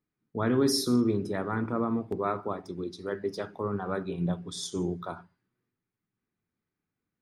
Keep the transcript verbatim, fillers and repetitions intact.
Waliwo essuubi nti abantu abamu ku baakwatibwa ekirwadde kya Corona bagenda kussuuka.